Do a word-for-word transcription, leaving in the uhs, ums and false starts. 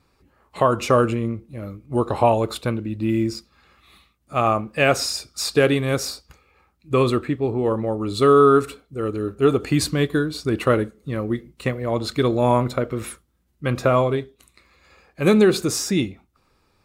hard charging, you know, workaholics tend to be D's. Um, S, steadiness. Those are people who are more reserved. They're, they're, they're the peacemakers. They try to, you know, we can't we all just get along type of mentality. And then there's the C.